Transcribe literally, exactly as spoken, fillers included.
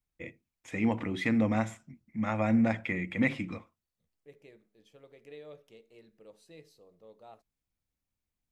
eh, seguimos produciendo más, más bandas que, que México. Es que yo lo que creo es que el proceso, en todo caso,